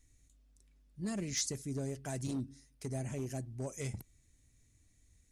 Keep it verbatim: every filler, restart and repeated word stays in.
نه ریش سفیدای قدیم که در حقیقت با احتمال